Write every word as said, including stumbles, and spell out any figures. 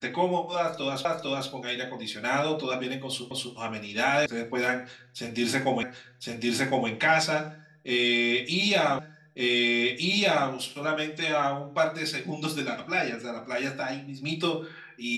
cómodas, todas, todas con aire acondicionado, todas vienen con, su, con sus amenidades, ustedes puedan sentirse como, sentirse como en casa, eh, y, a, eh, y a solamente a un par de segundos de la playa. O sea, la playa está ahí mismito y,